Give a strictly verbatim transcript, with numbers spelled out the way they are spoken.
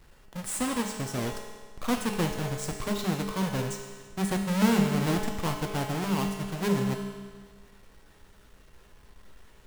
and saddest result, consequent on the suppression of the convents, was that men were made to profit by the loss of the women.